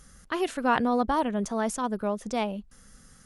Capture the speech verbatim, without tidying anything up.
I had forgotten all about it until I saw the girl today.